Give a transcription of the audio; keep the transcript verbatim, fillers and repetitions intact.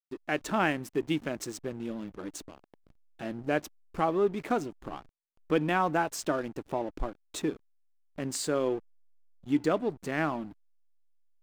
at times, the defense has been the only bright spot. And that's probably because of Prime. But now that's starting to fall apart too. And so you double down